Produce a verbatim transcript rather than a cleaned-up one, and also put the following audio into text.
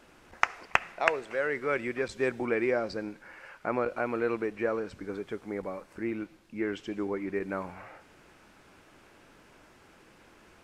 That was very good. You just did Bulerías, and I'm a, I'm a little bit jealous because it took me about three years to do what you did now.